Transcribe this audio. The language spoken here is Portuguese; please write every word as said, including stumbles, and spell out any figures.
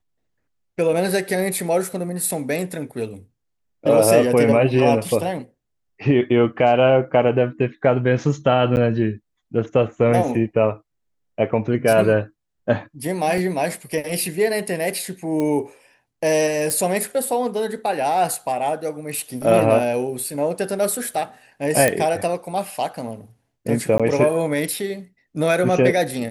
Pelo menos aqui onde a gente mora, os condomínios são bem tranquilos. E você, Aham, já pô, teve algum imagina, relato pô. estranho? E, e o cara, o cara deve ter ficado bem assustado, né, de, da situação em si e Não, tal. É complicado, de- é. demais, demais, porque a gente via na internet, tipo, é, somente o pessoal andando de palhaço, parado em alguma Aham. esquina, ou senão tentando assustar. Aí esse cara É, tava com uma faca, mano. Então, então, tipo, esse, provavelmente não era uma esse, pegadinha.